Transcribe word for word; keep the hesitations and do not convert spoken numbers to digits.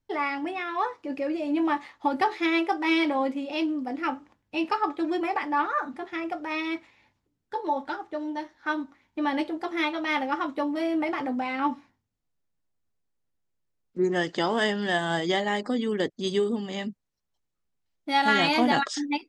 làng với nhau á, kiểu kiểu gì. Nhưng mà hồi cấp hai cấp ba rồi thì em vẫn học, em có học chung với mấy bạn đó. Cấp hai cấp ba, cấp một có học chung ta không, nhưng mà nói chung cấp hai cấp ba là có học chung với mấy bạn đồng bào. Vì là chỗ em là Gia Lai có du lịch gì vui không em? Gia Hay là Lai á, có Gia đặc Lai thấy